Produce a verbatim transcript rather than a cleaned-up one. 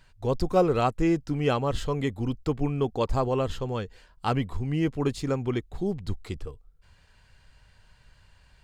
গতকাল রাতে তুমি আমার সঙ্গে গুরুত্বপূর্ণ কথা বলার সময় আমি ঘুমিয়ে পড়েছিলাম বলে খুব দুঃখিত।